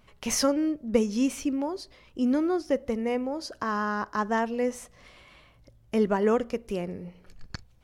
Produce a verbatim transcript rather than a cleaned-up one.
que son bellísimos y no nos detenemos a, a darles el valor que tienen.